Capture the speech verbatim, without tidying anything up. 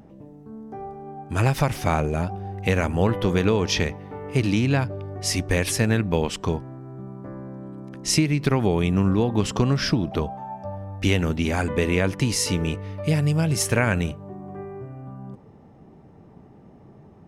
Ma la farfalla era molto veloce e Lila si perse nel bosco. Si ritrovò in un luogo sconosciuto, pieno di alberi altissimi e animali strani.